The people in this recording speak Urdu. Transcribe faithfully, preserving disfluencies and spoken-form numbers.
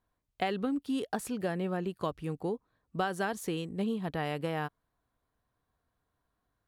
البم کی اصل گانے والی کاپیوں کو بازار سے نہیں ہٹایا گیا۔